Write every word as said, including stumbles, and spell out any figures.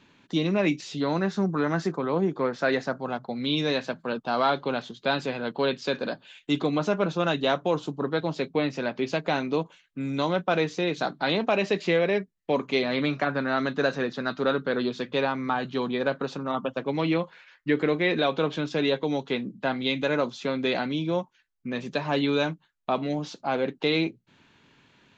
tienen adicciones o un problema psicológico, o sea, ya sea por la comida, ya sea por el tabaco, las sustancias, el alcohol, etcétera. Y como esa persona ya por su propia consecuencia la estoy sacando, no me parece, o sea, a mí me parece chévere porque a mí me encanta nuevamente la selección natural, pero yo sé que la mayoría de las personas no van a pensar como yo. Yo creo que la otra opción sería como que también darle la opción de amigo, necesitas ayuda, vamos a ver qué